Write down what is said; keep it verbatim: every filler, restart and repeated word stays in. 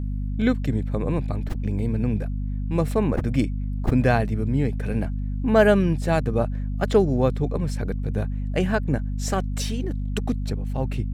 ꯂꯨꯞꯀꯤ ꯃꯤꯐꯝ ꯑꯃ ꯄꯥꯡꯊꯣꯛꯂꯤꯉꯩ ꯃꯅꯨꯡꯗ ꯃꯐꯝ ꯑꯗꯨꯒꯤ ꯈꯨꯟꯗꯥꯔꯤꯕ ꯃꯤꯑꯣꯏ ꯈꯔꯅ ꯃꯔꯝ ꯆꯥꯗꯕ ꯑꯆꯧꯕ ꯋꯥꯊꯣꯛ ꯑꯃ ꯁꯥꯒꯠꯄꯗ ꯑꯩꯍꯥꯛꯅ ꯁꯥꯊꯤꯅ ꯇꯨꯀꯠꯆꯕ ꯐꯥꯎꯈꯤ ꯫